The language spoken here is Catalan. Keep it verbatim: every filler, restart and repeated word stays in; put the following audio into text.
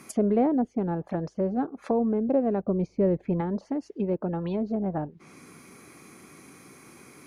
L'Assemblea Nacional Francesa fou membre de la Comissió de Finances i d'Economia General.